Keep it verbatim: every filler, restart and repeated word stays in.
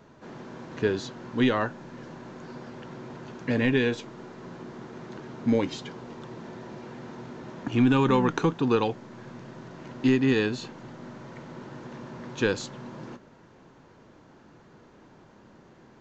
because we are, and it is moist. Even though it overcooked a little, it is just